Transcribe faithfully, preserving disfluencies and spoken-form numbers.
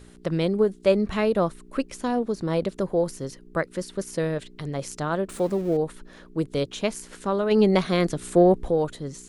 The men were then paid off, quick sail was made of the horses, breakfast was served, and they started for the wharf, with their chests following in the hands of four porters.